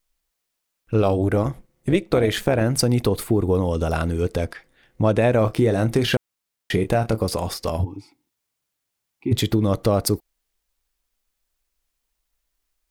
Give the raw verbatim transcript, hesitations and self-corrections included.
Laura. Viktor és Ferenc a nyitott furgon oldalán ültek, majd erre a kijelentésre sétáltak az asztalhoz. Kicsit unott arcuk